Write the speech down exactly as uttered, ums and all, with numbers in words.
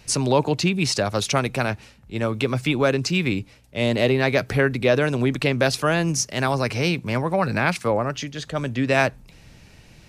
some local T V stuff. I was trying to kind of, you know, get my feet wet in T V. And Eddie and I got paired together, and then we became best friends. And I was like, hey, man, we're going to Nashville. Why don't you just come and do that